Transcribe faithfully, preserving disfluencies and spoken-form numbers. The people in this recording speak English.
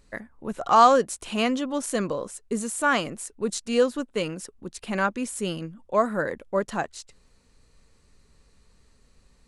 with all its tangible symbols, is a science which deals with things which cannot be seen or heard or touched.